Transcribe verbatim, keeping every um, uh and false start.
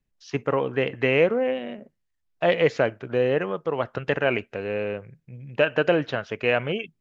Sí, pero de, de héroe, eh, exacto, de héroe, pero bastante realista. Que, da- date el chance, que a mí